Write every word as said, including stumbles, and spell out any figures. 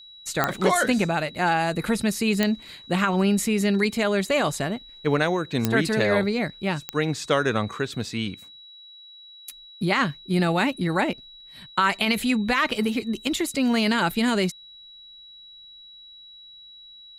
start. Let's think about it. Uh, the Christmas season, the Halloween season, retailers, they all set it. Yeah, when I worked in Starts retail, every year. Yeah. Spring started on Christmas Eve. Yeah, you know what? You're right. Uh, and if you back, interestingly enough, you know how they